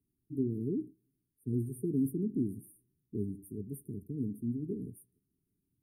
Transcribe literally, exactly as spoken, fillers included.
doer faz diferença no piso. E a gente precisa buscar clientes individuais.